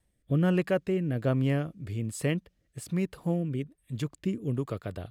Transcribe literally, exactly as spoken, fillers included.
ᱚᱱᱟ ᱞᱮᱠᱟᱛᱮ ᱱᱟᱜᱟᱢᱤᱭᱟᱹ ᱵᱷᱤᱱᱥᱮᱱᱴ ᱥᱢᱤᱛᱷ ᱦᱚᱸ ᱢᱤᱫ ᱡᱩᱠᱛᱤᱭ ᱩᱰᱩᱠ ᱟᱠᱟᱫᱟ ᱾